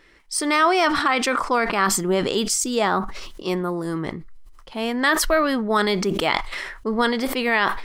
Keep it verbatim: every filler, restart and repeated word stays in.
So now we have hydrochloric acid. We have H C l in the lumen. Okay, and that's where we wanted to get. We wanted to figure out